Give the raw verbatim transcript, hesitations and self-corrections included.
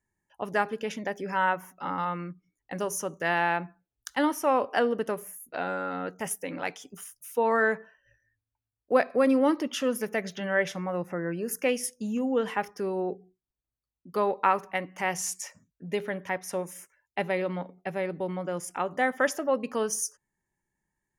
of the application that you have, um, and also the and also a little bit of uh, testing, like for wh- when you want to choose the text generation model for your use case, you will have to go out and test different types of available available models out there. First of all, because